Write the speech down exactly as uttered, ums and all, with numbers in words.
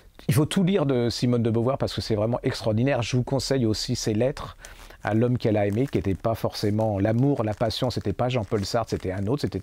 Il faut tout lire de Simone de Beauvoir parce que c'est vraiment extraordinaire. Je vous conseille aussi ses lettres à l'homme qu'elle a aimé, qui n'était pas forcément l'amour, la passion, c'était pas Jean-Paul Sartre, c'était un autre, c'était